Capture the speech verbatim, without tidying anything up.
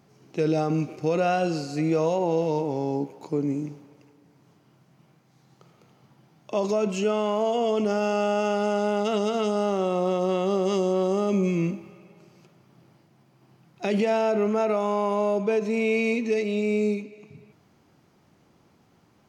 دلم پر از ضیا کنی. آقا جانم اگر مرا بدیده ای